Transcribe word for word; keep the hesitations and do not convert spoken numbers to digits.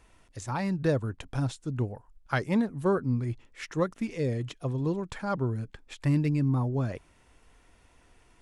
As I endeavored to pass the door, I inadvertently struck the edge of a little tabaret standing in my way.